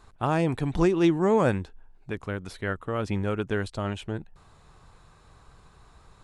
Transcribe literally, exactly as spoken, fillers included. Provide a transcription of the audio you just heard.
"I am completely ruined," declared the Scarecrow as he noted their astonishment.